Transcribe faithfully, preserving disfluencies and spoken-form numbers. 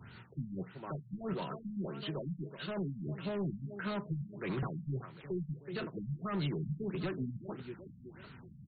我他媽話民主黨參議員康卡永後一名參議員星期一